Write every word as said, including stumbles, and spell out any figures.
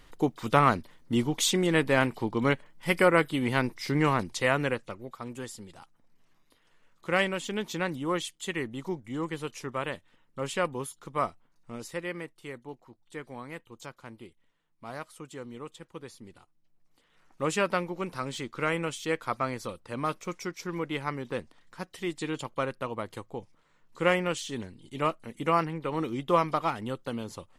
부당한 미국 시민에 대한 구금을 해결하기 위한 중요한 제안을 했다고 강조했습니다. 그라이너 씨는 지난 이월 십칠일 미국 뉴욕에서 출발해 러시아 모스크바 세레메티에보 국제공항에 도착한 뒤 마약 소지 혐의로 체포됐습니다. 러시아 당국은 당시 그라이너 씨의 가방에서 대마 초출 출물이 함유된 카트리지를 적발했다고 밝혔고, 그라이너 씨는 이러, 이러한 행동은 의도한 바가 아니었다면서